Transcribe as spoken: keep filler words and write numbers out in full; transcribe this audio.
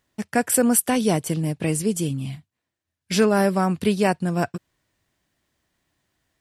как самостоятельное произведение. Желаю вам приятного